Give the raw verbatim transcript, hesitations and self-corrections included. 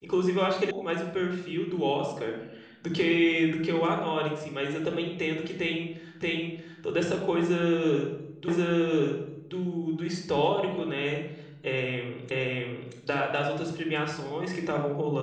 Inclusive, eu acho que ele é mais o perfil do Oscar do que, do que o Anora em si, mas eu também entendo que tem, tem toda essa coisa do, do, do histórico, né? é, é, da- das outras premiações que estavam rolando.